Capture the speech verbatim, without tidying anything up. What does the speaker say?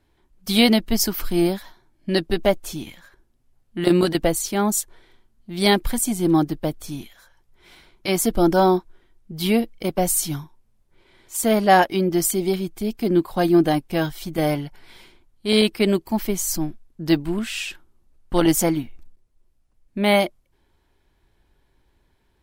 Dieu ne peut souffrir, ne peut pâtir. Le mot de patience vient précisément de pâtir. Et cependant, Dieu est patient. C'est là une de ces vérités que nous croyons d'un cœur fidèle et que nous confessons de bouche pour le salut. Mais